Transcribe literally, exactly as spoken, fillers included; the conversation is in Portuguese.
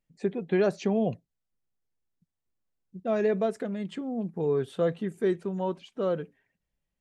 Se tu, tu já assistiu um? Então, ele é basicamente um, pô, só que feito uma outra história.